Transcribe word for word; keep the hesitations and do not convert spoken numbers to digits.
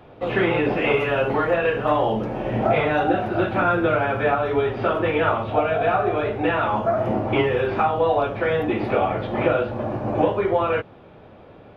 Trees, and we're headed home, and this is the time that I evaluate something else. What I evaluate now is how well I've trained these dogs, because what we want to